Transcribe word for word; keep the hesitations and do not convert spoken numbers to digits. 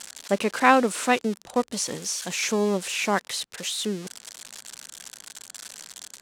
Like a crowd of frightened porpoises, a shoal of sharks pursue.